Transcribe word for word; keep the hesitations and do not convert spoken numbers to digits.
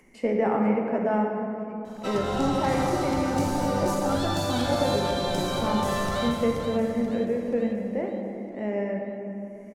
şeyde Amerika'da e, konservesi denildiğinde esnafta sonra da bir film festivalinin ödül töreninde e,